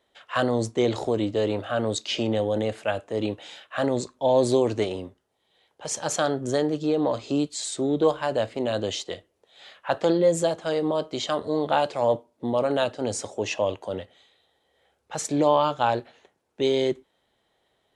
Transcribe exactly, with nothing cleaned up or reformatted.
هنوز دلخوری داریم، هنوز کینه و نفرت داریم، هنوز آزرده ایم. پس اصلا زندگی ما هیچ سود و هدفی نداشته. حتی لذت‌های مادیش هم اونقدر ما رو نتونسته خوشحال کنه. پس لااقل به